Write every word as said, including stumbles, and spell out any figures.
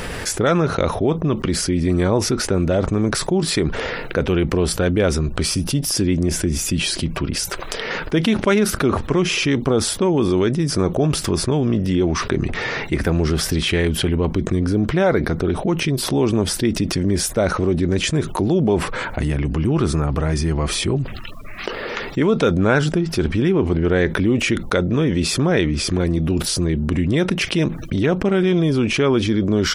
странах охотно присоединялся к стандартным экскурсиям, которые просто обязан посетить среднестатистический турист. В таких поездках проще простого заводить знакомство с новыми девушками. И к тому же встречаются любопытные экземпляры, которых очень сложно встретить в местах вроде ночных клубов, а я люблю разнообразие во всем. И вот однажды, терпеливо подбирая ключик к одной весьма и весьма недурственной брюнеточке, я параллельно изучал очередной